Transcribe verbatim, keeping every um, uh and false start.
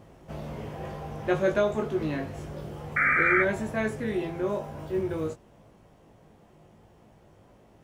La falta de oportunidades. Una vez estaba escribiendo en dos